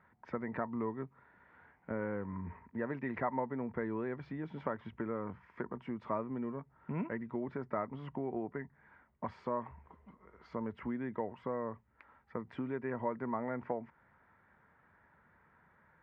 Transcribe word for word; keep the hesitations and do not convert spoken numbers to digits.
så er den kamp lukket. Øhm, jeg vil dele kampen op i nogle perioder. Jeg vil sige, jeg synes faktisk, vi spiller femogtyve til tredive minutter. Mm. Rigtig gode til at starte, men så scorer A B. Og så, som jeg tweetede i går, så, så er det tydeligt, at det her hold, det mangler en form